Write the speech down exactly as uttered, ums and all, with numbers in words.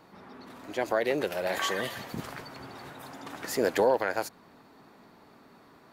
Jump right into that, actually. I seen the door open. I thought